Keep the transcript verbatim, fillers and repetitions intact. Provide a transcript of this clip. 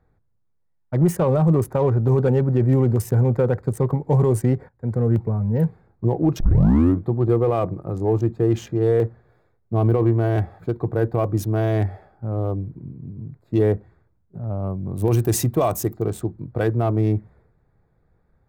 Ak by sa ale náhodou stalo, že dohoda nebude v júli dosiahnutá, tak to celkom ohrozí tento nový plán, nie? No určite. To bude oveľa zložitejšie. No a my robíme všetko preto, aby sme um, tie um, zložité situácie, ktoré sú pred nami,